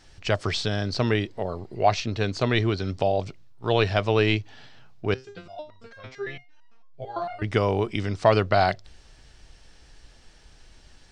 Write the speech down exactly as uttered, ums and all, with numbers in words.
Jefferson, somebody, or Washington, somebody who was involved really heavily with the development of the country, or I would go even farther back